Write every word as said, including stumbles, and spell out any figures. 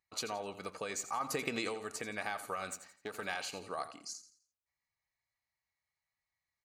all over the place. I'm taking the over ten and a half runs here for Nationals Rockies.